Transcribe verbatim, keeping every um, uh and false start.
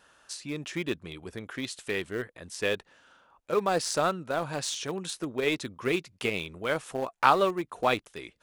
He entreated me with increased favour, and said, O my son, thou hast shown us the way to great gain, wherefore Allah requite thee.